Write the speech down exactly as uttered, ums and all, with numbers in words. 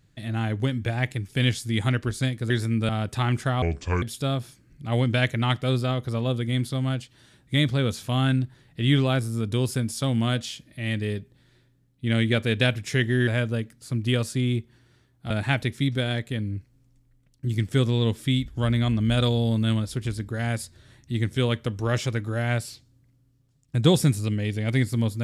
and I went back and finished the one hundred percent because there's in the time travel type stuff. I went back and knocked those out because I love the game so much. The gameplay was fun. It utilizes the DualSense so much, and it, you know, you got the adaptive trigger. It had like some D L C, uh, haptic feedback, and you can feel the little feet running on the metal. And then when it switches to grass, you can feel like the brush of the grass. And DualSense is amazing. I think it's the most